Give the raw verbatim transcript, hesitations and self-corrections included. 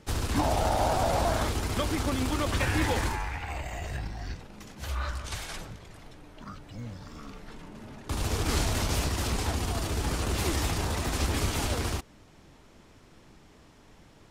No fijo ningún objetivo.